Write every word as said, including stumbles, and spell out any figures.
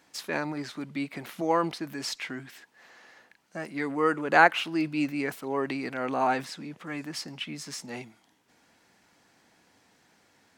families would be conformed to this truth, that your word would actually be the authority in our lives. We pray this in Jesus' name.